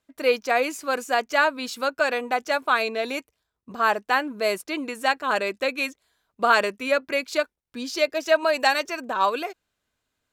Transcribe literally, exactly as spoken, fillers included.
त्रेचाळीस वर्सांच्या विश्वकरंडाच्या फायनलींत भारतान वेस्ट इंडिजाक हारयतकीच भारतीय प्रेक्षक पिशे कशे मैदानाचेर धांवले.